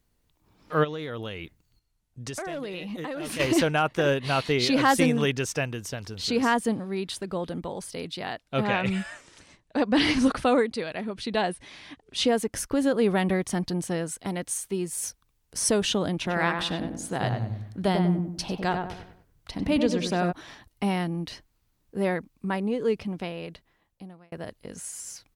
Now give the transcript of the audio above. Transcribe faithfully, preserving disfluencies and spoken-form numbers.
Early or late? Distended? Early. I would okay, say. So not the not the obscenely distended sentences. She hasn't reached the golden bowl stage yet. Okay. Um, but I look forward to it. I hope she does. She has exquisitely rendered sentences, and it's these social interactions, interactions that, that then take, take up ten pages, pages or so, or so, and they're minutely conveyed in a way that is